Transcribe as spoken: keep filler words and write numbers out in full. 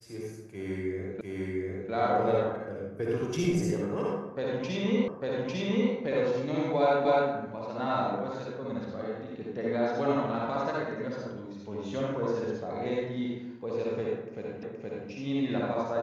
decir que, que claro, Petruccini se llama, ¿no? Petruccini, Petruccini, pero si no igual, igual no pasa nada. Lo puedes hacer con el espagueti que tengas, bueno, con la pasta que tengas a tu disposición, puede ser espagueti, puede ser Petruccini, la pasta